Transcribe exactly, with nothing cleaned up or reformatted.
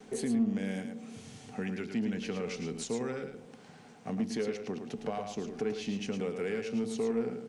me rindërtimin e qendrave shëndetësore. Ambicia është për të pasur treqind qendra të reja shëndetësore.